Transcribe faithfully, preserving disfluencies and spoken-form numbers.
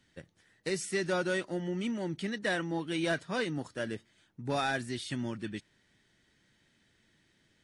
استعدادهای عمومی ممکنه در موقعیت‌های مختلف با ارزش شمرده بشه.